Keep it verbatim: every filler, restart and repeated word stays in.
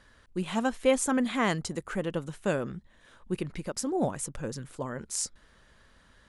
We have a fair sum in hand to the credit of the firm. We can pick up some more, I suppose, in Florence."